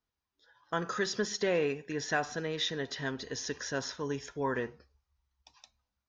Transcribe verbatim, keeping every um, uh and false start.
On Christmas Day, the assassination attempt is successfully thwarted.